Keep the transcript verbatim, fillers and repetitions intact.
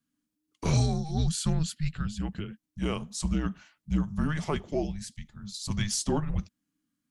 Oh, oh, Sonos speakers. Okay, yeah. So they're they're very high quality speakers. So they started with